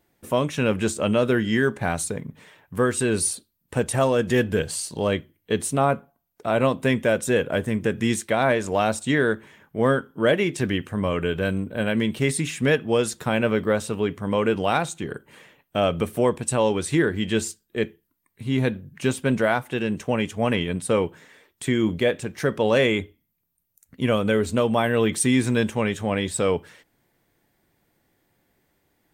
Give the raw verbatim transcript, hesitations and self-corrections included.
function of just another year passing versus Patella did this. Like, it's not, I don't think that's it. I think that these guys last year weren't ready to be promoted. And, and I mean, Casey Schmidt was kind of aggressively promoted last year uh, before Patella was here. He just, it, he had just been drafted in twenty twenty. And so to get to triple A, you know, and there was no minor league season in twenty twenty. So